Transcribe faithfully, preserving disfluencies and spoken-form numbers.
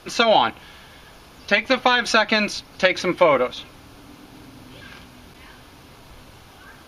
and so on. Take the five seconds, take some photos.